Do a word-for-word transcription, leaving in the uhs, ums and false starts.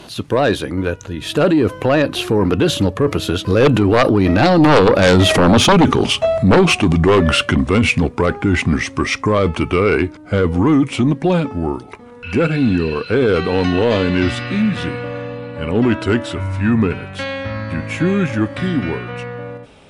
Surprising that the study of plants for medicinal purposes led to what we now know as pharmaceuticals. Most of the drugs conventional practitioners prescribe today have roots in the plant world. Getting your ad online is easy and only takes a few minutes. You choose your keywords.